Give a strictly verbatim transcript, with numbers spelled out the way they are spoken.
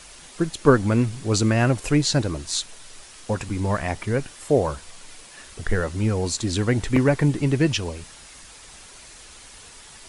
Fritz Bergmann was a man of three sentiments, or to be more accurate, four, the pair of mules deserving to be reckoned individually.